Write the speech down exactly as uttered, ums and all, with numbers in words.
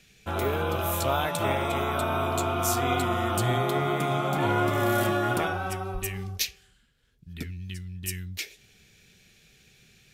If I came on T V.